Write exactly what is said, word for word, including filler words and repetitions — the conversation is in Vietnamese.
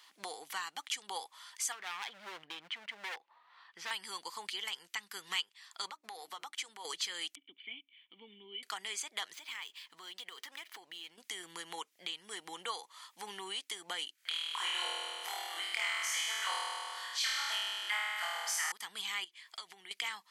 Bộ và Bắc Trung Bộ, sau đó ảnh hưởng đến Trung Trung Bộ. Do ảnh hưởng của không khí lạnh tăng cường mạnh, ở Bắc Bộ và Bắc Trung Bộ trời tiếp tục rét, vùng núi có nơi rét đậm rét hại với nhiệt độ thấp nhất phổ biến từ mười một đến mười bốn độ, vùng núi từ bảy đến mười độ, vùng núi cao dưới năm độ. Trong các ngày mùng năm và mùng sáu tháng mười hai, ở vùng núi cao